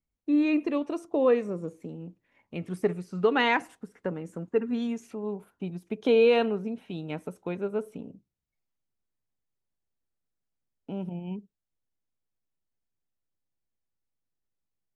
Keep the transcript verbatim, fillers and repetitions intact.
e entre outras coisas, assim, entre os serviços domésticos, que também são serviço, filhos pequenos, enfim, essas coisas assim. Uhum.